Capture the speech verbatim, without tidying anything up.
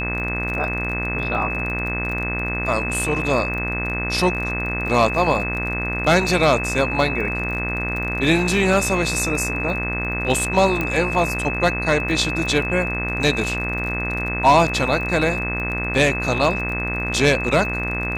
Buyur abi. Abi bu soru da çok rahat ama bence rahat yapman gerekir. Birinci Dünya Savaşı sırasında Osmanlı'nın en fazla toprak kaybı yaşadığı cephe nedir? A. Çanakkale, B. Kanal, C. Irak,